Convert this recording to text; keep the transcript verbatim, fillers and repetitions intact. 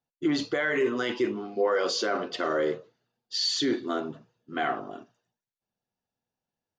He was buried in Lincoln Memorial Cemetery, Suitland, Maryland.